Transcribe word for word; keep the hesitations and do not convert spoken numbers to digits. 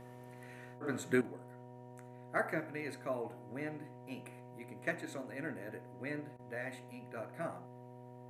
Turbines do work. Our company is called Wind Incorporated. You can catch us on the internet at wind dash inc dot com.